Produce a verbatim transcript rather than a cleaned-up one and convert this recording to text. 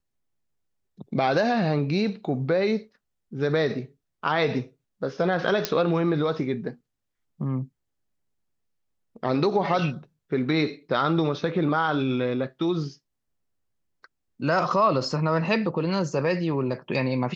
بعدها هنجيب كوبايه زبادي عادي. بس انا هسألك سؤال مهم دلوقتي جدا. مم. عندكم حد في البيت عنده مشاكل مع اللاكتوز؟ لا خالص، احنا بنحب كلنا الزبادي واللاكتو، يعني ما